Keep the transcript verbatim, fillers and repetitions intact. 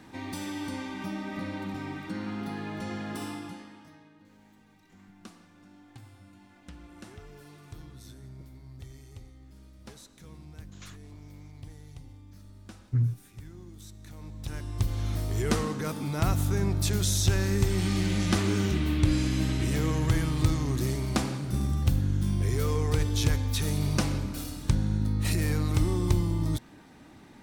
Nothing to say, you're eluding, you're rejecting, he lose.